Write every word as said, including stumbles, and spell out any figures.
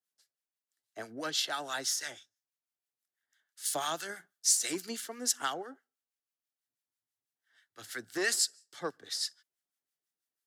And what shall I say? Father, save me from this hour? But for this purpose,